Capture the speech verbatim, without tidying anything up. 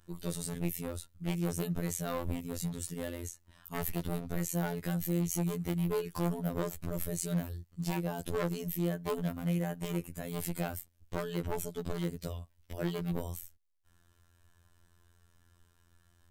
productos o servicios, vídeos de empresa o vídeos industriales. Haz que tu empresa alcance el siguiente nivel con una voz profesional. Llega a tu audiencia de una manera directa y eficaz. Ponle voz a tu proyecto. Ponle mi voz.